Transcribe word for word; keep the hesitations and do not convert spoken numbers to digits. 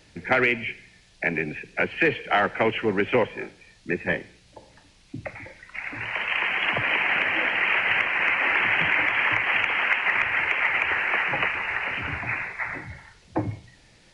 Encourage and in assist our cultural resources. Miz Hay.